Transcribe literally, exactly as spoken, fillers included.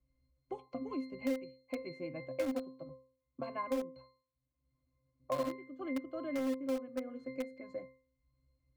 Totta muistin heti, heti siinä, että ei satuttanut. Mä näen unta. Se oli niin kuin todellinen tilanne, meillä oli se kesken se